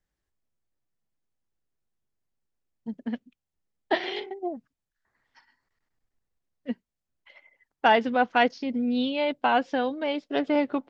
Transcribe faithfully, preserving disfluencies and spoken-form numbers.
Faz uma fatininha e passa um mês para se recuperar.